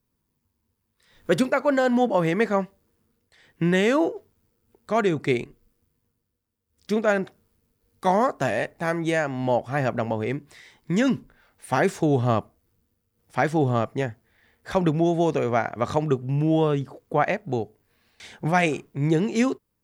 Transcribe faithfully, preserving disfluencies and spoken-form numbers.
Và chúng ta có nên mua bảo hiểm hay không? Nếu có điều kiện, chúng ta có thể tham gia một hai hợp đồng bảo hiểm, nhưng phải phù hợp. Phải phù hợp nha. Không được mua vô tội vạ và không được mua qua ép buộc. Vậy những yếu